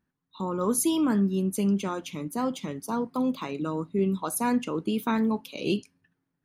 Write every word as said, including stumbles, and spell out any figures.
何老師問現正在長洲長洲東堤路勸學生早啲返屋企